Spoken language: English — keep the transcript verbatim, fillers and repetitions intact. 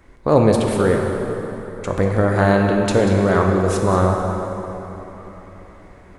Well, Mister Freer, dropping her hand and turning round with a smile,